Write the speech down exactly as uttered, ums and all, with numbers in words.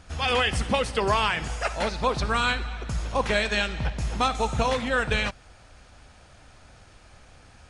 By the way, it's supposed to rhyme. Oh, it's supposed to rhyme? Okay, then, Michael Cole, you're a damn...